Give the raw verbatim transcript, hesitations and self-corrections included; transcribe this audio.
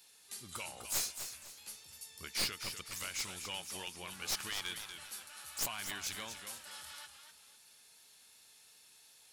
Golf, which shook up the professional golf world when it was created five years ago.